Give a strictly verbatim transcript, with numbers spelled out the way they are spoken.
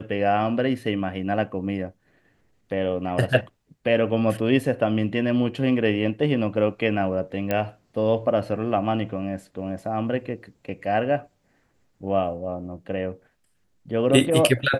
pega hambre y se imagina la comida. Pero Naura se- pero como tú dices, también tiene muchos ingredientes y no creo que Naura tenga todos para hacerlo en la mano y con, es, con esa hambre que, que carga, wow, wow, no creo. Yo creo que ¿Y, y qué va-